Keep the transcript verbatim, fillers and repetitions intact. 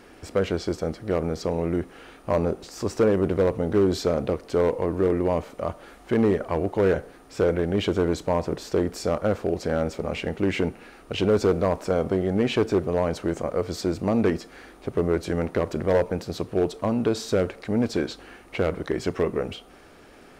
Special Assistant to Governor Sanwo-Olu on Sustainable Development Goals, uh, Doctor Oroluwafemi Awokoye, said the initiative is part of the state's uh, effort to enhance financial inclusion. She noted that uh, the initiative aligns with our office's mandate to promote human capital development and support underserved communities through advocacy programs.